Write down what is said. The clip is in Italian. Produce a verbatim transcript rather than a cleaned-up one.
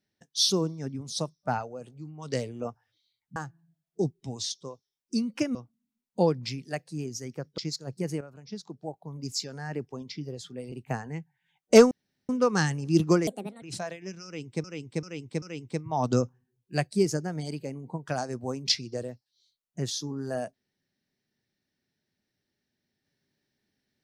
sogno di un soft power, di un modello opposto. In che modo oggi la Chiesa, i cattolici, la Chiesa di Papa Francesco può condizionare, può incidere sulle americane? È un, un domani, virgolette, per non rifare l'errore, in che, in, che, in, che, in che modo la Chiesa d'America in un conclave può incidere eh, sul